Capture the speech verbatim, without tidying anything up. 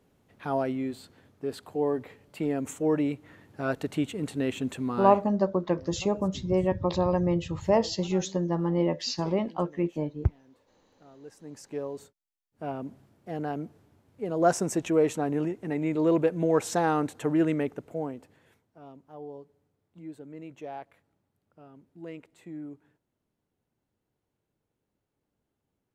how I use this Korg T M forty uh, to teach intonation to my... L'òrgan de contractació considera que els elements oferts s'ajusten de manera excel·lent al criteri. Listening skills, um, and I'm in a lesson situation, I need, and I need a little bit more sound to really make the point. Um, I will use a mini jack um, link to